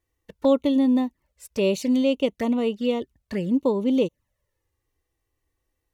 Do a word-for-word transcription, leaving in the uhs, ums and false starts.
എയർപോർട്ടിൽ നിന്ന് സ്റ്റേഷനിലേക്ക് എത്താൻ വൈകിയാൽ ട്രെയിൻ പോവില്ലേ?